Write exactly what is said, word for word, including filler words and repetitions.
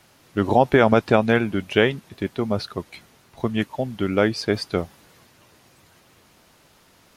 Le grand-père maternel de Jane était Thomas Coke, premier comte de Leicester.